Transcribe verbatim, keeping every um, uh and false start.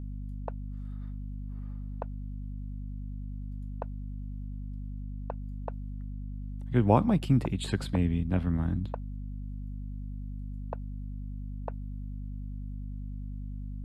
I could walk my king to h six maybe, never mind.